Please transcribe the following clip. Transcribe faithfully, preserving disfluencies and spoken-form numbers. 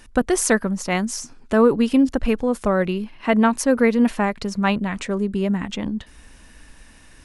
But this circumstance, though it weakened the papal authority, had not so great an effect as might naturally be imagined.